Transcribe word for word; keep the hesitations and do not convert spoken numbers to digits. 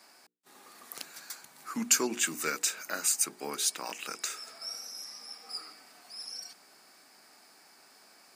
"Who told you that?" asked the boy, startled.